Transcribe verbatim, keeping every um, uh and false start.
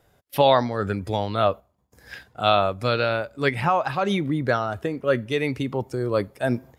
far more than blown up. Uh, but uh, like, how how do you rebound? I think like getting people through like, and